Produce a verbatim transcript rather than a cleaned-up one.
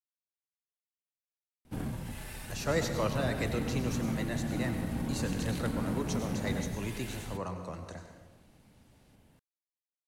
Això és cosa a què tots innocentment aspirem i se'ns és reconegut segons aires polítics a favor o en contra.